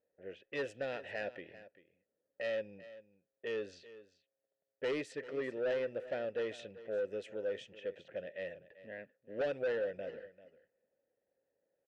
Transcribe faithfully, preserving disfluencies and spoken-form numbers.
is not happy and is basically laying the foundation for this relationship is going to end, right, one way or another.